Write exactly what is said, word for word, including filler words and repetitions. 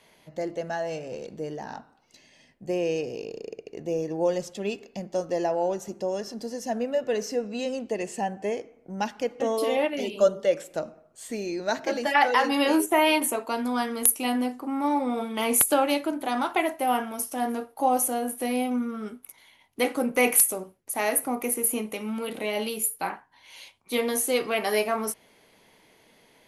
el tema de, de la de, de Wall Street, entonces, de la bolsa y todo eso. Entonces a mí me pareció bien interesante, más que Qué todo el chévere. contexto. Sí, más que la Total, a historia en mí me sí. gusta eso, cuando van mezclando como una historia con trama, pero te van mostrando cosas de, mm, del contexto, ¿sabes? Como que se siente muy realista. Yo no sé, bueno, digamos.